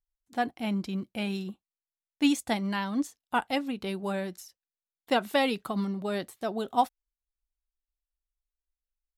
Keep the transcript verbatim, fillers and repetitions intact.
than ending A. These ten nouns are everyday words. They are very common words that will often